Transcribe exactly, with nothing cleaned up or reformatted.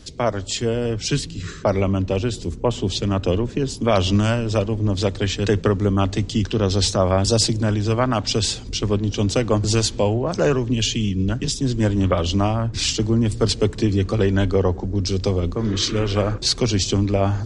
Wsparcie wszystkich parlamentarzystów, posłów, senatorów jest ważne zarówno w zakresie tej problematyki, która została zasygnalizowana przez przewodniczącego zespołu, ale również i inne. Jest niezmiernie ważna, szczególnie w perspektywie kolejnego roku budżetowego. Myślę, że z korzyścią dla